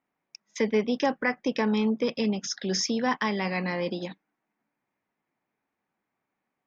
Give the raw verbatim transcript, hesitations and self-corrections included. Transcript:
Se dedica prácticamente en exclusiva a la ganadería.